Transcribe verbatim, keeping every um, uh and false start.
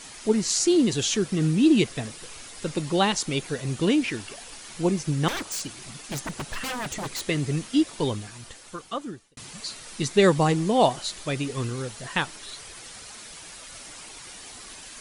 What is seen is a certain immediate benefit that the glassmaker and glazier get. What is not seen is that the power to expend an equal amount for other things is thereby lost by the owner of the house.